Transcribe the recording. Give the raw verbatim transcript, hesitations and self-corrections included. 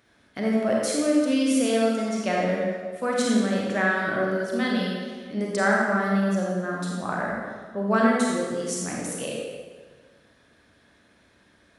And if but two or three sailed in together, fortune might drown or lose many in the dark windings of the mountain water, but one or two at least might escape.